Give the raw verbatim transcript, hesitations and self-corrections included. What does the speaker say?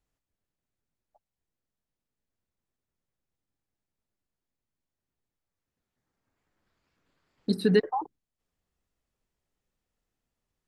Il se défend.